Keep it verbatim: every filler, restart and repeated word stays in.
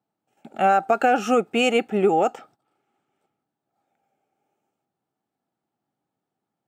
покажу переплет.